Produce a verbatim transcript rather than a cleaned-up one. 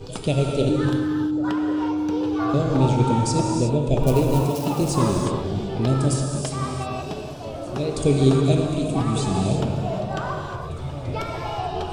Caractéristique. Mais je vais commencer d'abord par parler d'intensité sonore. L'intensité va être liée à l'amplitude du signal